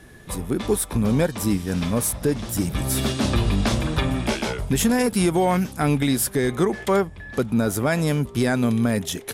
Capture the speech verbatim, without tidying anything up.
Выпуск номер девяносто девять. Начинает его английская группа под названием Piano Magic.